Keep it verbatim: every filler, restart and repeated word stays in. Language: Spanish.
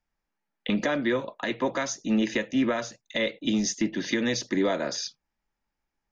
En cambio, hay pocas iniciativas e instituciones privadas.